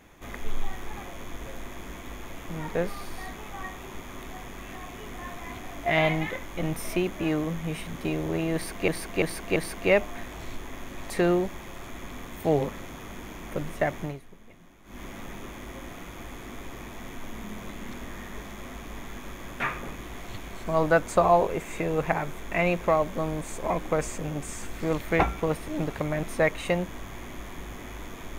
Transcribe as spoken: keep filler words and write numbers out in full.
this, and in C P U you should do we use skip skip skip skip two four for the Japanese version. Well, that's all. If you have any problems or questions, feel free to post it in the comment section.